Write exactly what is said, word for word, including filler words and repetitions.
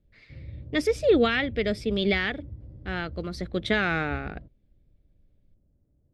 No sé si igual, pero similar a como se escucha